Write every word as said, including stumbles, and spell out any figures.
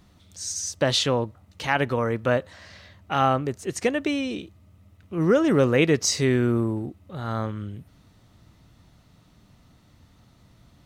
special category, but um, it's it's going to be really related to um,